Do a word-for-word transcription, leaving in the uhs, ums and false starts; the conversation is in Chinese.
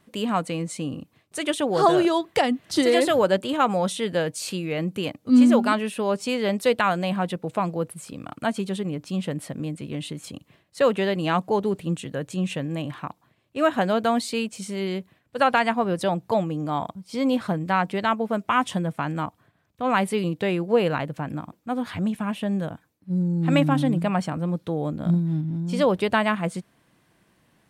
低号这件事情，这就是我的好有感觉，这就是我的低号模式的起源点、嗯、其实我刚刚就说其实人最大的内耗就不放过自己嘛，那其实就是你的精神层面这件事情，所以我觉得你要过度停止的精神内耗，因为很多东西其实不知道大家会不会有这种共鸣哦，其实你很大绝大部分八成的烦恼都来自于你对于未来的烦恼，那都还没发生的、嗯、还没发生你干嘛想这么多呢、嗯、其实我觉得大家还是